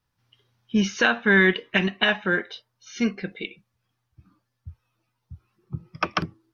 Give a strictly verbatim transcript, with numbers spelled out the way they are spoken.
He suffered an effort syncope.